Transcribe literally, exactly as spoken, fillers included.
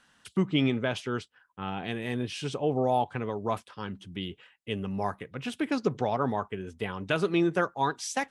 spooking investors. Uh, and, and it's just overall kind of a rough time to be in the market. But just because the broader market is down doesn't mean that there aren't sectors